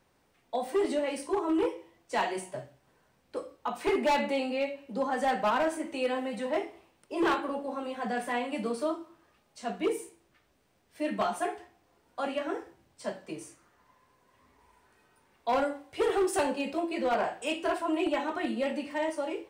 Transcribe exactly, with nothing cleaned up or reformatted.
और फिर जो है इसको हमने चालीस तक, तो अब फिर गैप देंगे दो हज़ार बारह से तेरह में जो है इन आंकड़ों को हम यहाँ दर्शाएंगे दो सौ छब्बीस, फिर बासठ और यहाँ छत्तीस। और फिर हम संकेतों के द्वारा, एक तरफ हमने यहाँ पर ईयर दिखाया, सॉरी